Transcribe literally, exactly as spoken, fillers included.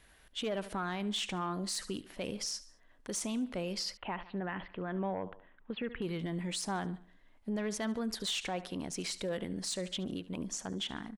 She had a fine, strong, sweet face. The same face, cast in a masculine mold, was repeated in her son, and the resemblance was striking as he stood in the searching evening sunshine.